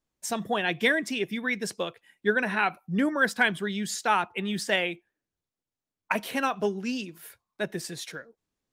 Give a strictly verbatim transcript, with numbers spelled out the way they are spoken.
some point, I guarantee if you read this book, you're going to have numerous times where you stop and you say, I cannot believe that this is true.